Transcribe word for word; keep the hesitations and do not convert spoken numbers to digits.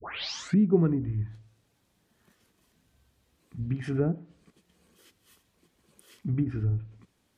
सी को मनी दी है बीस हजार बीस हजार